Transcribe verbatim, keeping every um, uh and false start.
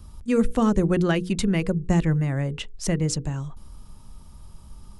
"Your father would like you to make a better marriage," said Isabel.